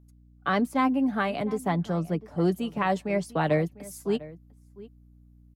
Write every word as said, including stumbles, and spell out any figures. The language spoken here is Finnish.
I'm snagging high-end essentials like cozy cashmere sweaters, sleek